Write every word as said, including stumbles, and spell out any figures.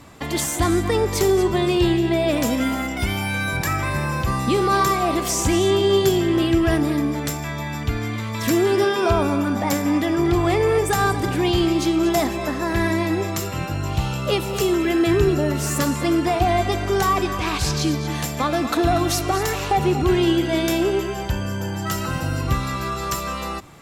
There's something to believe in. You might have seen me running through the long abandoned ruins of the dreams you left behind. If you remember something there that glided past you, followed close by heavy breathing.